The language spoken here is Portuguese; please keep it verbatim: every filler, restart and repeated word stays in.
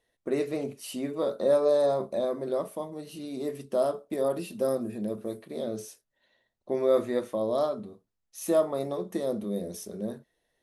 Preventiva, ela é, é a melhor forma de evitar piores danos, né, para a criança. Como eu havia falado, se a mãe não tem a doença, né?